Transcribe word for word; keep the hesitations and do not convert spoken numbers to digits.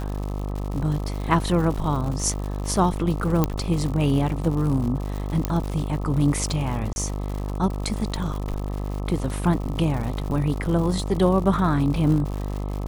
but after a pause, softly groped his way out of the room and up the echoing stairs, up to the top, to the front garret where he closed the door behind him